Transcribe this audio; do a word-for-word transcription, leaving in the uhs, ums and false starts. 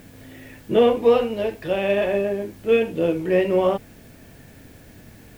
nos bonnes crêpes de blé noir.